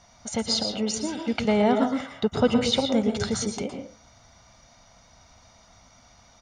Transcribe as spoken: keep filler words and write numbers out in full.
Conception d'usines nucléaires de production d'électricité.